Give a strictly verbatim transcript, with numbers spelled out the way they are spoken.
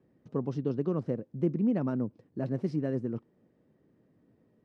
propósitos de conocer de primera mano las necesidades de los